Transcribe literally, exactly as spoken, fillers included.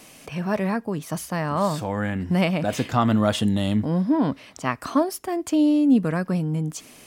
대화를 하고 있었어요. Soren. 네. That's a common Russian name. 우후. 자, 컨스탄틴이 뭐라고 했는지